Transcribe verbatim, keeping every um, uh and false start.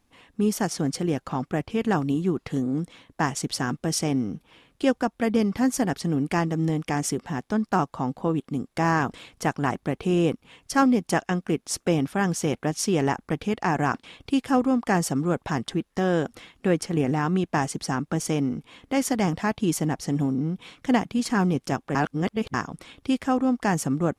มีสัดส่วนเฉลี่ยของประเทศเหล่านี้อยู่ถึง แปดสิบสามเปอร์เซ็นต์ เกี่ยวกับประเด็นท่านสนับสนุนการดำเนินการสืบหาต้นตอของโควิด สิบเก้า จากหลายประเทศชาวเน็ตจากอังกฤษสเปนฝรั่งเศสรัสเซียและประเทศอาหรับที่เข้าร่วมการสำรวจผ่าน Twitter โดยเฉลี่ยแล้วมี แปดสิบสามเปอร์เซ็นต์ ได้แสดงท่าทีสนับสนุนขณะที่ชาวเน็ตจากประเทศได้กล่าวที่เข้าร่วมการสำรวจ